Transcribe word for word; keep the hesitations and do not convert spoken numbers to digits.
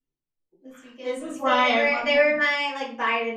The sweet kids. This is why they were, they were my like Biden